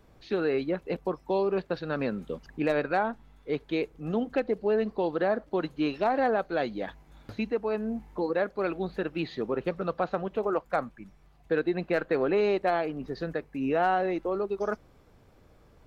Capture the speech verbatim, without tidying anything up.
de ellas es por cobro de estacionamiento. Y la verdad es que nunca te pueden cobrar por llegar a la playa. Sí te pueden cobrar por algún servicio. Por ejemplo, nos pasa mucho con los campings, pero tienen que darte boleta, iniciación de actividades y todo lo que corresponde.